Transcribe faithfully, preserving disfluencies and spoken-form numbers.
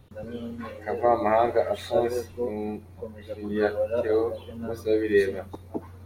Kavamahanga Alphonse n'umushingira Theo bose babireba.